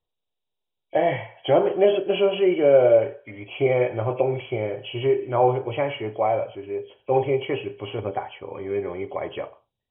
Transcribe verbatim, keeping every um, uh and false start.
哎，主要那那时那时候是一个雨天，然后冬天，其实然后我我现在学乖了，就是冬天确实不适合打球，因为容易拐脚。